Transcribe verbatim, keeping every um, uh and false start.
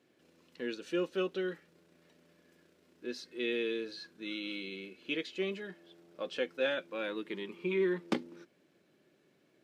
Here's the fuel filter. This is the heat exchanger. I'll check that by looking in here.